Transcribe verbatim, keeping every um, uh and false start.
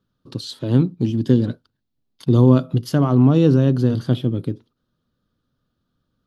بتغطس، فاهم؟ مش بتغرق. اللي هو متساب على المية زيك زي الخشبة كده.